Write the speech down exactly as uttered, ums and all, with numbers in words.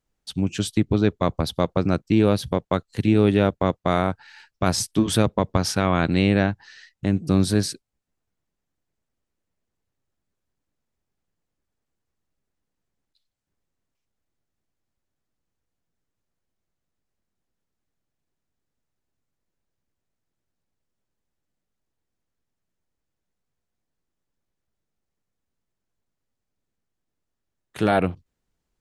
muchos tipos de papas, papas nativas, papa criolla, papa pastusa, papa sabanera. Entonces, claro.